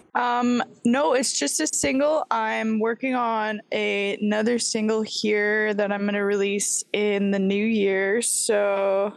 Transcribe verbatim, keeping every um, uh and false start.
Um, no, it's just a single. I'm working on a, another single here that I'm going to release in the new year. So